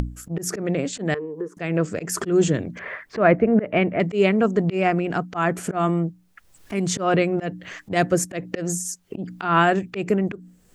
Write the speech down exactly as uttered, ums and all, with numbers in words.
discrimination and this kind of exclusion. So I think the end, at the end of the day, I mean, apart from ensuring that their perspectives are taken into